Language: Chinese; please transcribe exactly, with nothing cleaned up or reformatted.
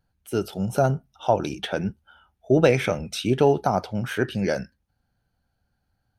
字从三，号礼臣，湖北省蕲州大同石坪人。